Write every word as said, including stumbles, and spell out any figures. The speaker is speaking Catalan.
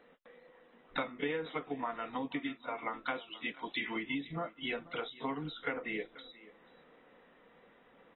També es recomana no utilitzar-la en casos d'hipotiroïdisme i en trastorns cardíacs.